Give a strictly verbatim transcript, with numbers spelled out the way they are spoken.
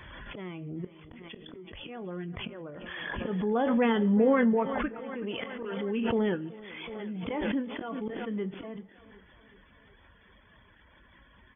sang. The specters grew paler and paler. The blood ran more and more quickly through the Emperor's weak limbs, and Death himself listened and said,